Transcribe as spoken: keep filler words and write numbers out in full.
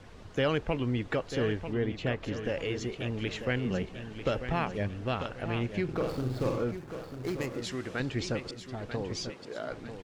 The only problem you've got to really check is that is it English friendly. But apart from that, I mean, if you've got some sort of, even if it's rudimentary subtitles, uh,